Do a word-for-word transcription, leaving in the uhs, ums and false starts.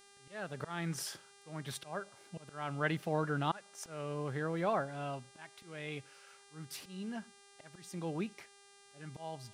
Yeah, the grind's going to start, whether I'm ready for it or not. So here we are, uh, back to a routine every single week that involves